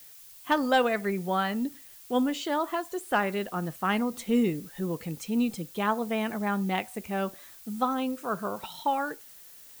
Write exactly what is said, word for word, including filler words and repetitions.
Hello, everyone. Well, Michelle has decided on the final two who will continue to gallivant around Mexico, vying for her heart.